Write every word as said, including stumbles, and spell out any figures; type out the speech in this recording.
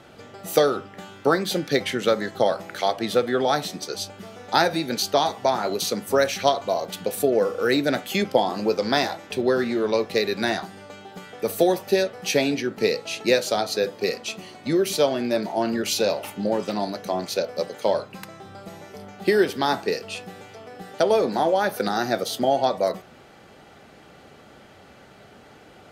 Third, bring some pictures of your car, copies of your licenses. I've even stopped by with some fresh hot dogs before, or even a coupon with a map to where you are located now. The fourth tip, change your pitch. Yes, I said pitch. You are selling them on yourself more than on the concept of a cart. Here is my pitch. Hello, my wife and I have a small hot dog